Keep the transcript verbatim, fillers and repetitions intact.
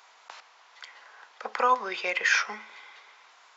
попробуй я решу